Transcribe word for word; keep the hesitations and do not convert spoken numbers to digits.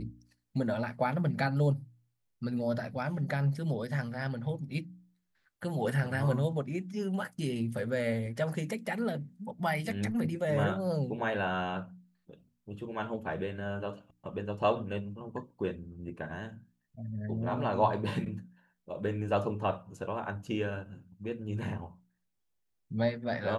Mình ở lại quán đó mình canh luôn, mình ngồi tại quán mình canh, cứ mỗi thằng ra mình hốt một ít, cứ mỗi thằng ra mình Đó. hốt một ít chứ mắc gì phải về, trong khi chắc chắn là bọn mày Ừ. chắc chắn phải đi Nhưng về đúng mà cũng không? may là quân chúng công an không phải bên ờ, giao ở bên giao thông nên không có quyền gì cả, À, cùng lắm là gọi bên gọi bên giao thông thật, sau đó ăn chia biết như nào vậy vậy là đó.